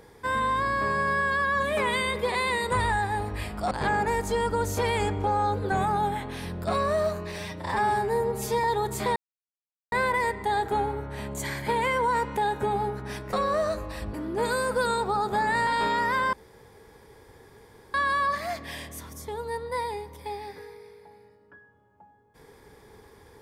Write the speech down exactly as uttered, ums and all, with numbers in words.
안아주고 싶어 널 꼭 아는 채로 잘했다고 잘해왔다고 꼭 그 누구보다 소중한 내게